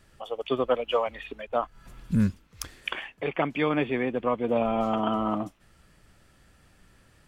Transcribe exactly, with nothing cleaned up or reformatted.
ma soprattutto per la giovanissima età. Mm. E il campione si vede proprio da